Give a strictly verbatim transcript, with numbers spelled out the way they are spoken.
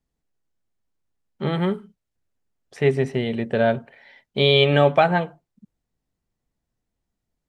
Ujú. Sí, sí, sí, literal. Y no pasan.